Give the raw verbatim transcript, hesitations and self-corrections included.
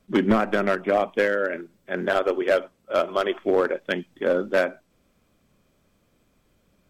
we've not done our job there, and, and now that we have uh, money for it, I think uh, that